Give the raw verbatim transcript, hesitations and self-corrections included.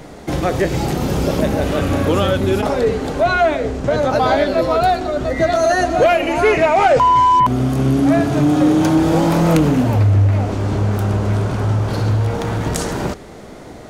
Oke. Uno de tiro. Wey, vete para adentro, para adentro, vete para adentro. Wey, ni siquiera, wey.